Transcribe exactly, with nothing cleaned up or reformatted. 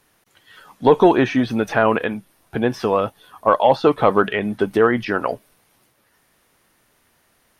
Local issues in the town and peninsula are also covered in "The Derry Journal".